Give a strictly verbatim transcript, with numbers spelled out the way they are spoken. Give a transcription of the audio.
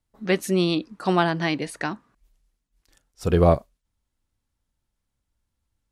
別に困らないですか？それは